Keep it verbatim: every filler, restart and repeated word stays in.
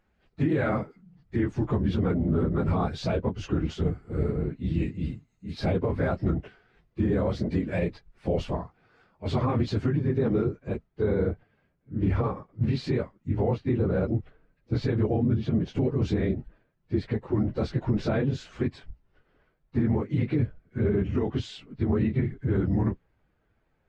Det er, det er fuldkommen ligesom, man, man har cyberbeskyttelse øh, i, i, i cyberverdenen. Det er også en del af et forsvar. Og så har vi selvfølgelig det der med, at øh, vi har, vi ser i vores del af verden, der ser vi rummet ligesom et stort ocean. Det skal kunne, der skal kunne sejles frit. Det må ikke øh, lukkes. Det må ikke øh, monop-